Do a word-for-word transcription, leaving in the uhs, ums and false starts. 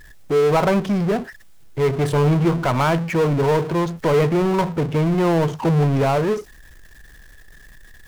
de Barranquilla, eh, que son indios Camacho y los otros, todavía tienen unos pequeños comunidades